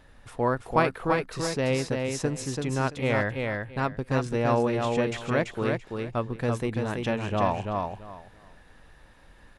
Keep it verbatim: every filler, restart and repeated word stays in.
For quite correct to say that the senses do not err, not because they always judge correctly, but because they do not judge at all.